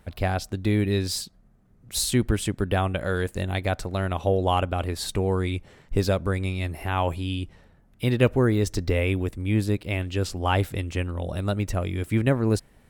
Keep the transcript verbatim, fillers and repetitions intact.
podcast. The dude is super, super down to earth, and I got to learn a whole lot about his story, his upbringing, and how he ended up where he is today with music and just life in general. And let me tell you, if you've never listened,